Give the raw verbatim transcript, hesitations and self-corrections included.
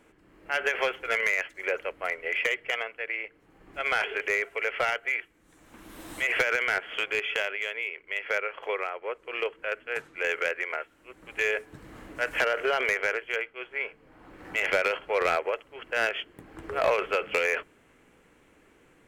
هدف فاصل مهدی تا پایین شهید کلانتری و محسوده پل فردیس. محور مسعود شریانی محور خرم‌آباد پل لختت و اطلاع بعدی مسعود بوده و تردد هم محور جایگزین محور خرم‌آباد کوه‌دشت و آزاد راه